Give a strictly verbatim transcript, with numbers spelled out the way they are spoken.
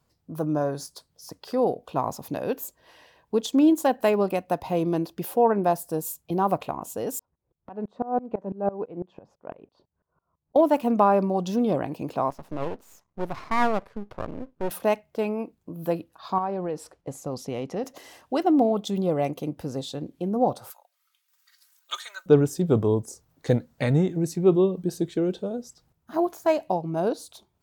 the most secure class of notes, which means that they will get their payment before investors in other classes, but in turn get a low interest rate. Or they can buy a more junior ranking class of notes with a higher coupon, reflecting the higher risk associated with a more junior ranking position in the waterfall. Looking at the receivables, can any receivable be securitized? I would say almost.